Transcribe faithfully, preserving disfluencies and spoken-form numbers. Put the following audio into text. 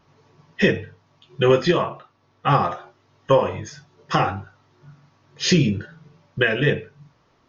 Hyn, newyddion, ar, roedd, pan, llun, melyn.